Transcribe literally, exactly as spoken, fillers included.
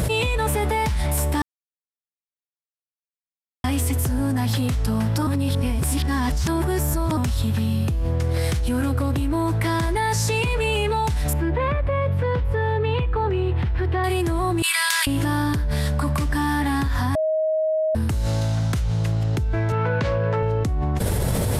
に乗せて大切な人とにして自他と嘘の日々、喜びも悲しみも全て包み込み、二人の未来がここから始まる。